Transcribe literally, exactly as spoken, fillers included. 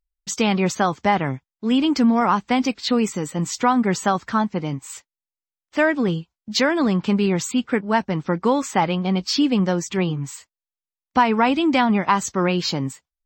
Understand yourself better, leading to more authentic choices and stronger self-confidence. Thirdly, journaling can be your secret weapon for goal setting and achieving those dreams. By writing down your aspirations,